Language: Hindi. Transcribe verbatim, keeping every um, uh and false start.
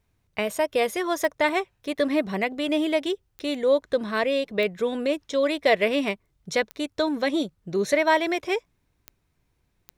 ऐसा कैसे हो सकता है कि तुम्हें भनक भी नहीं लगी कि लोग तुम्हारे एक बेडरूम में चोरी कर रहे हैं जबकि तुम वहीं दूसरे वाले में थे?